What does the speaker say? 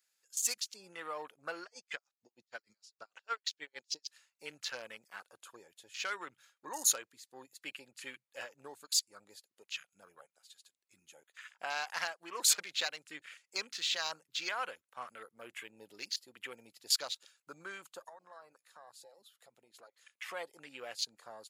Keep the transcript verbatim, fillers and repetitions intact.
sixteen-year-old Malaika will be telling us about her experiences in turning at a Toyota showroom. We'll also be sp- speaking to uh, Norfolk's youngest butcher. No, we won't. That's just an in-joke. Uh, uh, we'll also be chatting to Imtishan Giado, partner at Motoring Middle East. He'll be joining me to discuss the move to online car sales for companies like Tread in the U S and Cars